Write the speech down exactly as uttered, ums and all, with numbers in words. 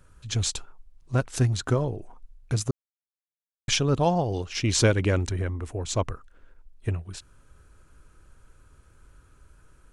Just let things go, as the shall it all, she said again to him before supper, in a whisper.